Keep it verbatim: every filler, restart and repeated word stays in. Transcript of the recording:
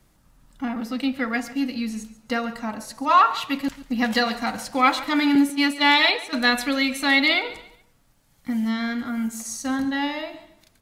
I was looking for a recipe that uses delicata squash because we have delicata squash coming in the C S A, so that's really exciting. And then on Sunday,